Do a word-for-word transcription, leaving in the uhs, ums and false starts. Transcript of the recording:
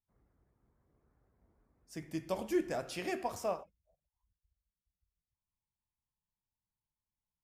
C'est que t'es tordu, t'es attiré par ça.